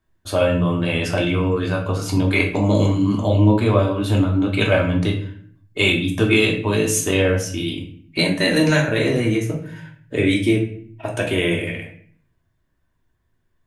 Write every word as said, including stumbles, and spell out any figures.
no saben dónde salió esas cosas, sino que es como un hongo que va evolucionando que realmente he visto que puede ser si gente en las redes y eso, eh, vi que hasta que